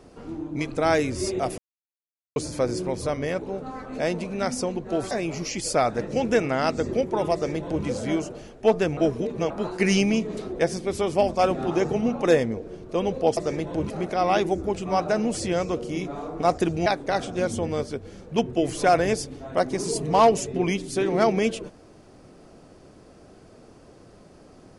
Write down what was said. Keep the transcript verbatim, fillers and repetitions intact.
me traz a força de fazer esse pronunciamento é a indignação do povo. É injustiçada, é condenada comprovadamente por desvios, por demor, não, por crime. Essas pessoas voltaram ao poder como um prêmio. Então eu não posso também me calar e vou continuar denunciando aqui na tribuna a caixa de ressonância do povo cearense para que esses maus políticos sejam realmente